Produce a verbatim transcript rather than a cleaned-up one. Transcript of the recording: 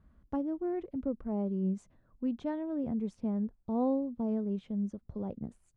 By the word improprieties, we generally understand all violations of politeness.